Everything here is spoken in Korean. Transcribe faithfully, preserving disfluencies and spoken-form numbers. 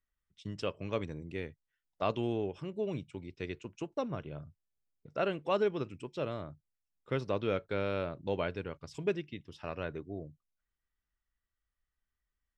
진짜 공감이 되는 게 나도 항공 이쪽이 되게 좀 좁단 말이야. 다른 과들보다 좀 좁잖아. 그래서 나도 약간 너 말대로 약간 선배들끼리 또 잘 알아야 되고